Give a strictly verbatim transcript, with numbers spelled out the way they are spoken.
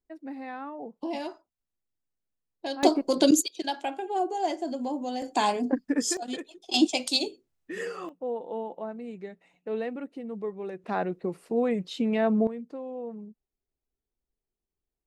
Mesmo, é real. Eu, eu Ai, tô, que... eu tô me sentindo a própria borboleta do borboletário. Só de quente aqui. Ô, ô, ô, amiga, eu lembro que no borboletário que eu fui, tinha muito.